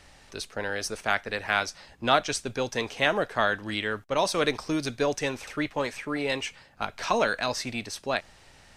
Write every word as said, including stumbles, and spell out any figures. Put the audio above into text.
this printer is the fact that it has not just the built-in camera card reader, but also it includes a built-in three point three inch uh, color L C D display.